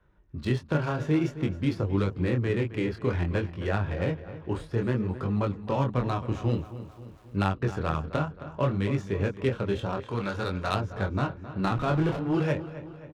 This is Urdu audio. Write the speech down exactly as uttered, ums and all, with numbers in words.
جس طرح سے اس طبی سہولت نے میرے کیس کو ہینڈل کیا ہے اس سے میں مکمل طور پر ناخوش ہوں۔ ناقص رابطہ اور میری صحت کے خدشات کو نظر انداز کرنا ناقابل قبول ہے۔